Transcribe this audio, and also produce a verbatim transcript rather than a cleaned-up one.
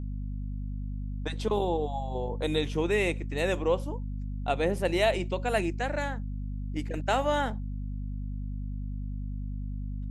De hecho, en el show de que tenía de Broso, a veces salía y toca la guitarra y cantaba.